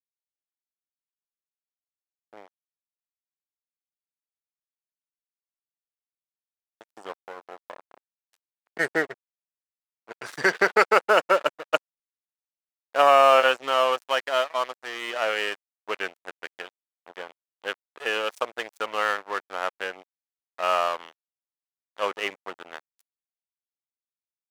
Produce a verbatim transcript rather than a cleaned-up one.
This is a horrible topic. uh, no, it's like, uh, honestly, I wouldn't nitpick it again. If, if something similar were to happen, um, I would aim for the net.